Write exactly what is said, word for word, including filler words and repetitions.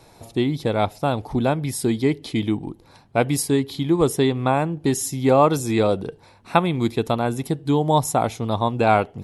هفته‌ای که رفتم کولم بیست و یک کیلو بود و بیست و یک کیلو واسه من بسیار زیاده. همین بود که تا نزدیک دو ماه سرشونه هام درد می.